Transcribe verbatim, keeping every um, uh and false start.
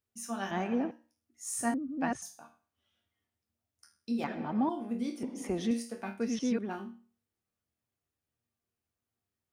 Qui sont la règle, ça ne passe pas. Il y a un moment où vous dites: «C'est juste pas possible, hein».